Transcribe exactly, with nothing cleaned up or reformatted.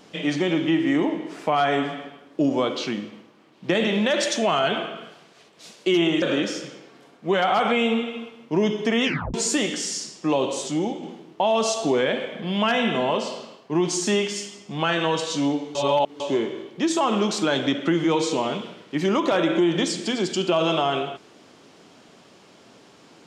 is going to give you five over three. Then the next one is this. We are having root three, six plus two, all square, minus root six minus two, all square. This one looks like the previous one. If you look at the equation, this, this is two thousand